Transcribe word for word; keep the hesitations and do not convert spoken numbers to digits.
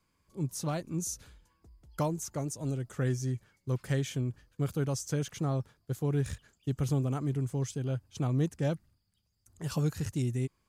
Und zweitens, ganz, ganz andere crazy Location. Ich möchte euch das zuerst schnell, bevor ich die Person dann nicht mehr vorstelle, schnell mitgeben. Ich habe wirklich die Idee,